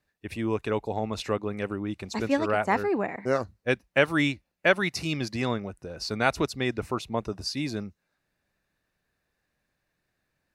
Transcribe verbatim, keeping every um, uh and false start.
If you look at Oklahoma struggling every week, and Spencer I feel like Rattler, it's everywhere. Yeah, at every every team is dealing with this, and that's what's made the first month of the season